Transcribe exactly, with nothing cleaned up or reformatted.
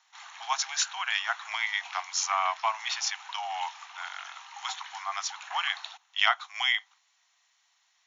Була ціла історія, як ми там за пару місяців до е, виступу на нацвідборі, як ми